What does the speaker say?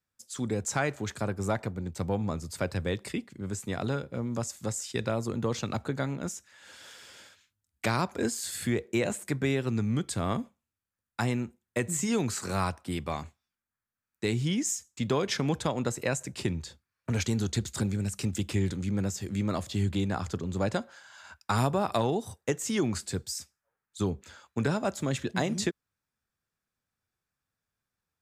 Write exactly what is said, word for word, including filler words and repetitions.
zu der Zeit, wo ich gerade gesagt habe, mit dem Zerbomben, also Zweiter Weltkrieg, wir wissen ja alle, was, was hier da so in Deutschland abgegangen ist, gab es für erstgebärende Mütter einen Erziehungsratgeber. Der hieß Die deutsche Mutter und das erste Kind. Und da stehen so Tipps drin, wie man das Kind wickelt und wie man das, wie man auf die Hygiene achtet und so weiter. Aber auch Erziehungstipps. So. Und da war zum Beispiel mhm. ein Tipp,